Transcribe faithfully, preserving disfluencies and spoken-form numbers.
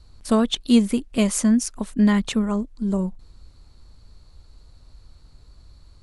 Such is the essence of natural law.